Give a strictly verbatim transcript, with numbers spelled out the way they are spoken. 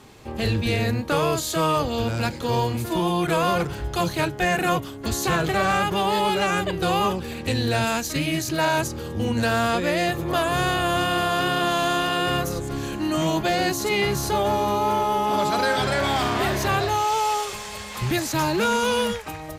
El viento sopla con furor, coge al perro o saldrá volando en las islas una vez más. Nubes y sol. ¡Vamos arriba, arriba! Piénsalo, piénsalo.